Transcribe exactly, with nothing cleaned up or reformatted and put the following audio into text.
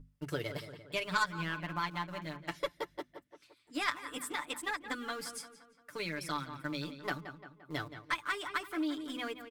included. Getting hot in here, I better ride down the window. Yeah, it's not it's not the most clear song for me. No, no. I, I, I for me, you know, it,